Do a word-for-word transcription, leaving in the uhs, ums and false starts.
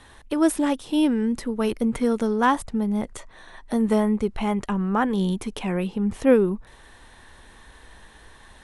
It was like him to wait until the last minute and then depend on money to carry him through.